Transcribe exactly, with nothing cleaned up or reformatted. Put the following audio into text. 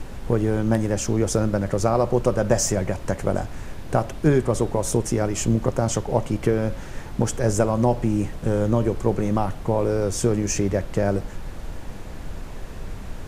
hogy mennyire súlyos az embernek az állapota, de beszélgettek vele. Tehát ők azok a szociális munkatársak, akik most ezzel a napi nagyobb problémákkal, szörnyűségekkel